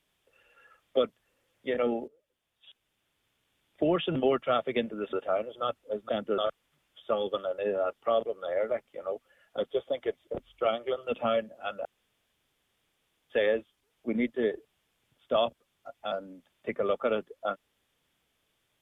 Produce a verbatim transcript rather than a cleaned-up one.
But, you know, forcing more traffic into the town is not is not solving any of that problem there. Like, you know, I just think it's it's strangling the town, and it says we need to stop and take a look at it and